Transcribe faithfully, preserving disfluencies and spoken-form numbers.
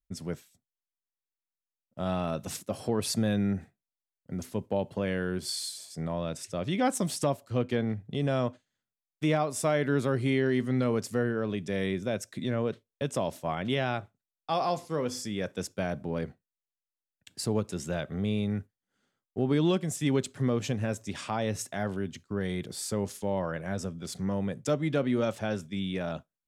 with uh, the the horsemen and the football players and all that stuff. You got some stuff cooking, you know. The outsiders are here, even though it's very early days. That's, you know, it, it's all fine. Yeah, I'll, I'll throw a C at this bad boy. So what does that mean? Well, we look and see which promotion has the highest average grade so far. And as of this moment, W W F has the uh,